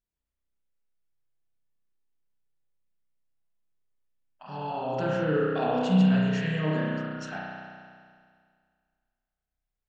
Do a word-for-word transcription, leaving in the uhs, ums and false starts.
哦，但是啊，我听起来你声音我感觉很菜。